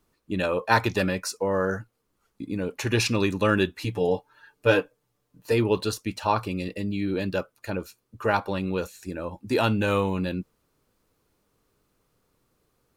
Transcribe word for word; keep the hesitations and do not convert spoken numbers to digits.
you know, academics or, you know, traditionally learned people, but they will just be talking and, and you end up kind of grappling with, you know, the unknown. And